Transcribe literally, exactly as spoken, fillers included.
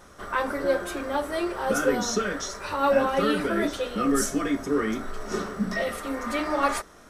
Anchorage up two nothing as the Hawaii Hurricanes. Number twenty-three. If you didn't watch